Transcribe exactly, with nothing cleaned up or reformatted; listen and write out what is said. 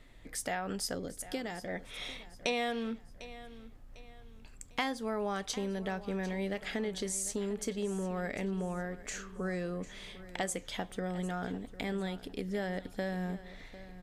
down, so let's get at her. And as we're watching the documentary, that kind of just seemed to be more and more true as it kept rolling on. And like the the